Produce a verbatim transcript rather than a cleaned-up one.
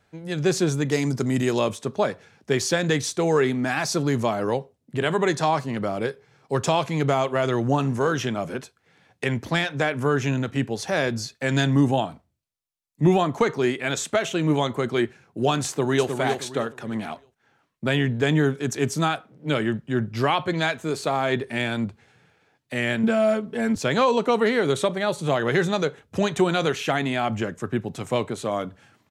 You know, this is the game that the media loves to play. They send a story massively viral, get everybody talking about it, or talking about rather one version of it, and plant that version into people's heads and then move on. Move on quickly, and especially move on quickly once the real the facts real, start real, coming real. out. Then you're, then you're, it's, it's not, no, you're, you're dropping that to the side and, and, uh, and saying, oh, look over here, there's something else to talk about. Here's another, point to another shiny object for people to focus on.